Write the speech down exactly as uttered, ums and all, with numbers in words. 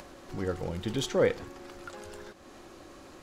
we are going to destroy it.